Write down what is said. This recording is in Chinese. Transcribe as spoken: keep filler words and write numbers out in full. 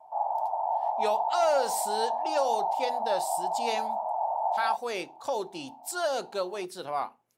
有二十六天的时间，它会扣抵这个位置，好不好？